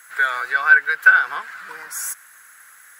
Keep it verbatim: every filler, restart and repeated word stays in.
Uh, y'all had a good time, huh? Yes.